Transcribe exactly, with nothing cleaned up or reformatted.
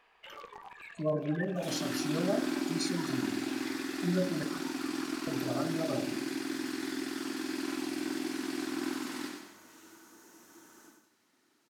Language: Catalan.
L'argument de la sarsuela és senzill, una connexió entre avall i avall.